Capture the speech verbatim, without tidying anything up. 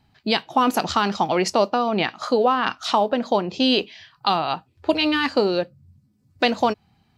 อย่างความสำคัญของอริสโตเติลเนี่ยคือว่าเขาเป็นคนที่เอ่อพูดง่ายๆคือเป็นคน